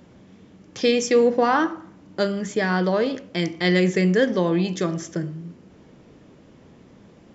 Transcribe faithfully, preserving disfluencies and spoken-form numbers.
Tay Seow Huah Eng Siak Loy and Alexander Laurie Johnston